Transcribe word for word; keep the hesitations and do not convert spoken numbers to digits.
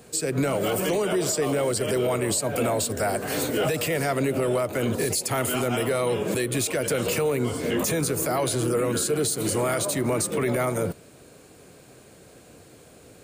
Said no. Well, the only reason to say no is if they want to do something else with that. They can't have a nuclear weapon. It's time for them to go. They just got done killing tens of thousands of their own citizens in the last two months, putting down the